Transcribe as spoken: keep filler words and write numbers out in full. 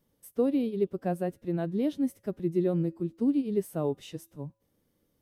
истории или показать принадлежность к определенной культуре или сообществу.